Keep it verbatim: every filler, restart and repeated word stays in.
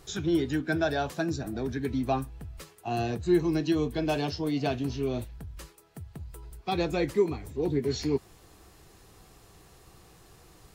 视频也就跟大家分享到这个地方。呃，最后呢，就跟大家说一下，就是大家在购买火腿的时候。